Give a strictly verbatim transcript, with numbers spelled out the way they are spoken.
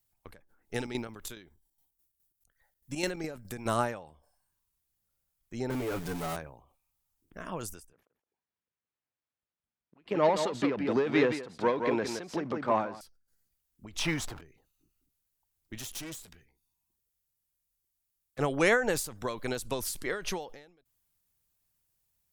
Okay, enemy number two. The enemy of denial. The enemy of denial. Now, how is this different? We can, we can also, also be oblivious, oblivious to brokenness, to brokenness simply because, because we choose to be. We just choose to be. An awareness of brokenness, both spiritual and